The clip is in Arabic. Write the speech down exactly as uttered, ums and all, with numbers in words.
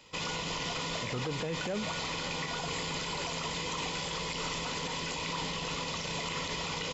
انت قلت انتهيت كم؟